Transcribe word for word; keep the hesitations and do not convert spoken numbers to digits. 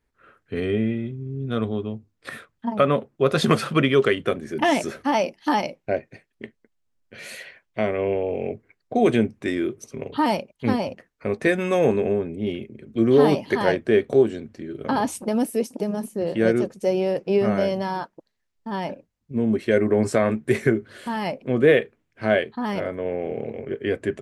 ええ、なるほど。はい。あの、私もサプリ業界いたんですよ、はい。実は。はい。はい。はい。あの、光順っていう、その、はい。うん、はい。あの、天皇の王に、潤うっはい。はい。て書いて、光順っていう、ああ、の、知ってます、知ってます。めちゃヒアル、くちゃ有、有はい、名な。はい。飲むヒアルロン酸っていうはい。ので、はい、あはい。の、ややってた